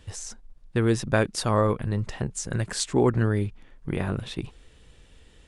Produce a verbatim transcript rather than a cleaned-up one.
Yes, there is about sorrow an intense and extraordinary reality.